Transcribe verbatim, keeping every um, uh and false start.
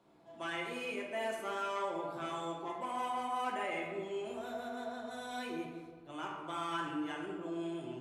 ไม่แต่เศร้าเขาก็บ่ได้หงเอ้ยกลับบ้านยันรุ่ง